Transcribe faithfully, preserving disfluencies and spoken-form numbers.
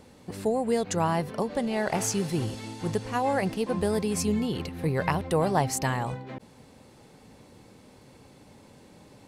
A four-wheel drive open-air S U V with the power and capabilities you need for your outdoor lifestyle.